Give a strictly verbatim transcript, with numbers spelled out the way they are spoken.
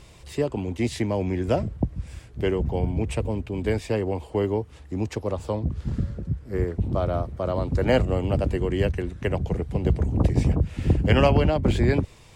Con muchísima humildad, pero con mucha contundencia y buen juego y mucho corazón eh, para, para mantenernos en una categoría que, que nos corresponde por justicia. Enhorabuena, presidente.